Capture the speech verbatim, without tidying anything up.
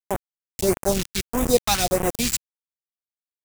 que contribuye para beneficio